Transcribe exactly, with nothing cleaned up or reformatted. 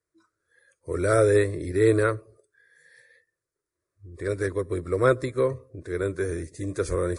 Olade, Irena, integrantes del cuerpo diplomático, integrantes de distintas organizaciones